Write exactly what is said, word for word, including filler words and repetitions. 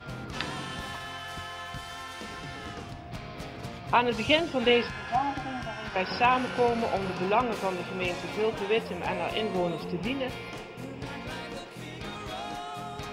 Aan het begin van deze vergadering, waarin wij samenkomen om de belangen van de gemeente Vult-de-Wittem en haar inwoners te dienen,